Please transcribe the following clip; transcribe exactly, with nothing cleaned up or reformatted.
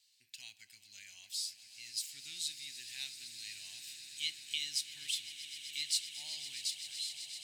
topic of layoffs is, for those of you that have been laid off, it is personal. It's always personal.